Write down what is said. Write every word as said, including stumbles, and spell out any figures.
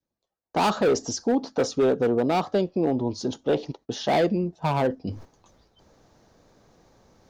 Daher ist es gut, dass wir darüber nachdenken und uns entsprechend bescheiden verhalten.